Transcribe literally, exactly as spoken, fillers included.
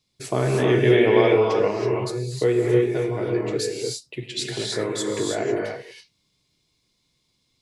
Find that you're doing a lot of drawings where you make them, or they just you just kind of go so direct.